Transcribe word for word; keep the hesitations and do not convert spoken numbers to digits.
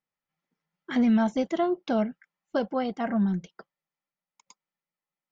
Además de traductor, fue poeta romántico.